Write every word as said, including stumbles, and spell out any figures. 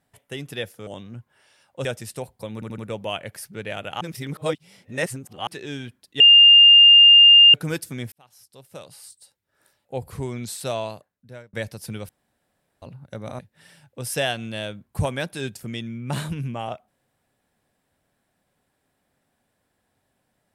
Det är inte det från och jag till Stockholm och då bara exploderade allt till mig nästan ut. Jag kom ut för min faster först och hon sa det har jag vetat som du var fall. Jag bara, och sen eh, kom jag inte ut för min mamma